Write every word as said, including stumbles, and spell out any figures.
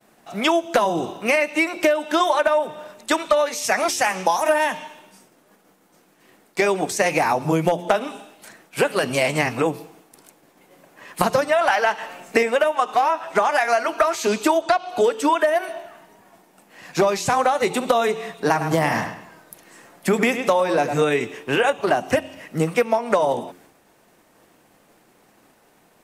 Nhu cầu nghe tiếng kêu cứu ở đâu, chúng tôi sẵn sàng bỏ ra. Kêu một xe gạo mười một tấn rất là nhẹ nhàng luôn. Và tôi nhớ lại là tiền ở đâu mà có, rõ ràng là lúc đó sự chu cấp của Chúa đến. Rồi sau đó thì chúng tôi làm nhà. Chúa biết tôi là người rất là thích những cái món đồ